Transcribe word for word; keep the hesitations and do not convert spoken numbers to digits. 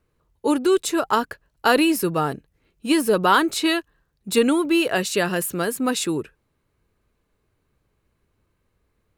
اُردو چھُ اکھ آری زبان یہِ زبان چھِ جنوبی ایشیاہَس منٛز مشہوٗر۔